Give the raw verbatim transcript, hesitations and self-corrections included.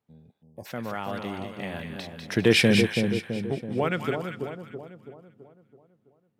ephemerality and tradition. One of the